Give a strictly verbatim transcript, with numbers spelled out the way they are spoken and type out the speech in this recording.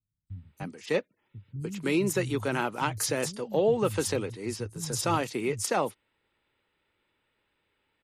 membership, which means that you can have access to all the facilities that the Society itself